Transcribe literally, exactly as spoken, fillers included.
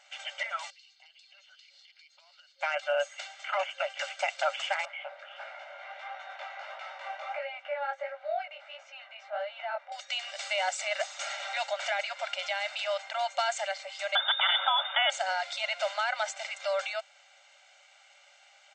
Now, to be bothered by the prospect of, of sanctions. Cree que va a ser muy difícil disuadir a Putin de hacer lo contrario porque ya envió tropas a las regiones, quiere tomar más territorio.